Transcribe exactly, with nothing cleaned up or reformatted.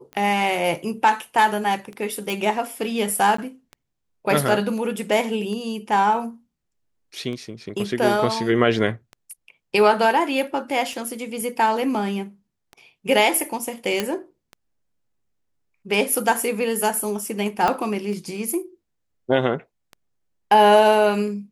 é, impactada na época que eu estudei Guerra Fria, sabe? Com a história Aham. do Muro de Berlim e tal. Sim, sim, sim. Consigo, consigo Então, imaginar. eu adoraria poder ter a chance de visitar a Alemanha. Grécia, com certeza. Berço da civilização ocidental, como eles dizem. Aham.